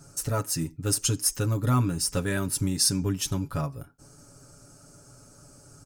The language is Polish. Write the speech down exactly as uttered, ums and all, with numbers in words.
rejestracji wesprzeć stenogramy, stawiając mi symboliczną kawę.